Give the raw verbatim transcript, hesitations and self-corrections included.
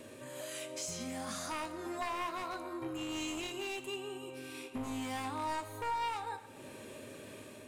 向往你的鸟魂。